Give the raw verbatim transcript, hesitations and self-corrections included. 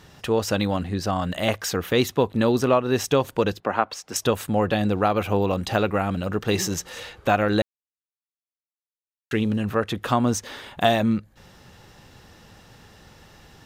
To us, anyone who's on X or Facebook knows a lot of this stuff, but it's perhaps the stuff more down the rabbit hole on Telegram and other places that are less extreme in inverted commas. Um,